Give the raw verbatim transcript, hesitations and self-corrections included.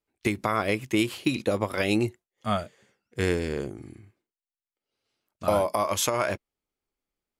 Det er bare ikke, det er ikke helt op at ringe. Nej. Øh, Nej. Og, og, og så er